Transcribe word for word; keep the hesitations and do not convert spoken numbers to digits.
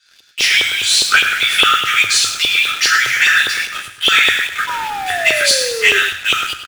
Jews might be found doing some deed of true humanity, of piety, magnificent and unique.